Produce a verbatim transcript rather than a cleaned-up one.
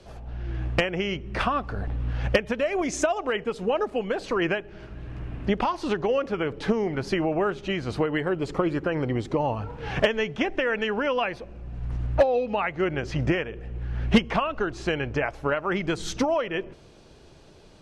And he conquered. And today we celebrate this wonderful mystery that the apostles are going to the tomb to see, well, where's Jesus? Wait, we heard this crazy thing that he was gone. And they get there and they realize, oh my goodness, he did it. He conquered sin and death forever. He destroyed it.